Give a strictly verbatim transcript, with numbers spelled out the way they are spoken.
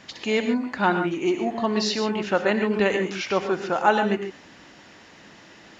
geben, kann die E U-Kommission die Verwendung der Impfstoffe für alle mit